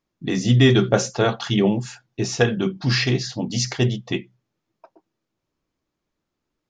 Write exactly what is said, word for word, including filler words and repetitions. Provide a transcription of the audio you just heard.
Les idées de Pasteur triomphent et celles de Pouchet sont discréditées.